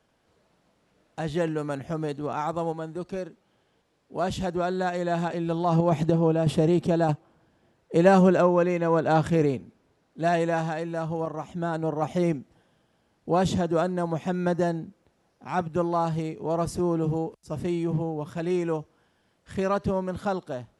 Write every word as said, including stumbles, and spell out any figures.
أجل من حمد وأعظم من ذكر، وأشهد أن لا إله إلا الله وحده لا شريك له، إله الأولين والآخرين، لا إله إلا هو الرحمن الرحيم، وأشهد أن محمدًا عبد الله ورسوله صفيه وخليله، خيرته من خلقه،